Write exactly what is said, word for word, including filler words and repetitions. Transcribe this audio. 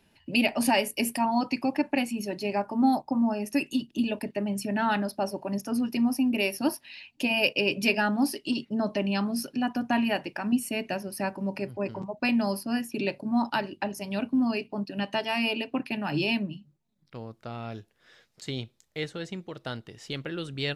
Mira, o sea, es, es caótico que preciso llega como, como esto y, y lo que te mencionaba nos pasó con estos últimos ingresos que eh, llegamos y no teníamos la totalidad de camisetas, o sea, como que fue Ujú. como penoso decirle como al, al señor como de ponte una talla L porque no hay M. Total. Sí, eso es importante. Siempre los viernes